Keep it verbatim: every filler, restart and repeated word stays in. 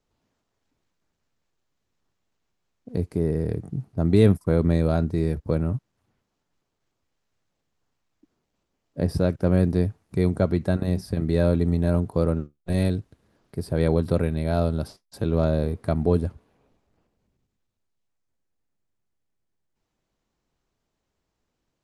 Es que también fue medio anti después, ¿no? Exactamente, que un capitán es enviado a eliminar a un coronel que se había vuelto renegado en la selva de Camboya.